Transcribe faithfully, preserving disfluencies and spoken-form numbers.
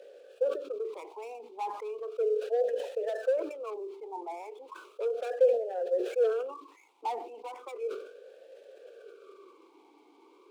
Sempre subsequente, já tendo aquele público que já terminou o ensino médio, ou está terminando esse ano, mas que gostaria de